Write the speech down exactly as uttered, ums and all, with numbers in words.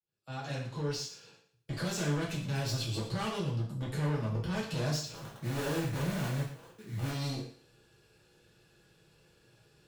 Uh, and of course, because I recognized this was a problem to be covered on the podcast, Roy Byrne, the